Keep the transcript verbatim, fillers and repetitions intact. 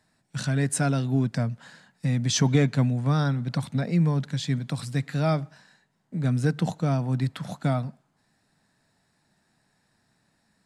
וחיילי צה"ל הרגו אותם בשוגג כמובן, בתוך תנאים מאוד קשים, בתוך שדה קרב, גם זה תוחקר ועוד יתוחקר.